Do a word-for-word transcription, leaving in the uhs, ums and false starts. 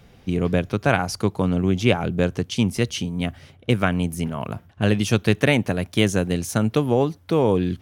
di Roberto Tarasco con Luigi Albert, Cinzia Cigna e Vanni Zinola. Alle diciotto e trenta alla chiesa del Santo Volto il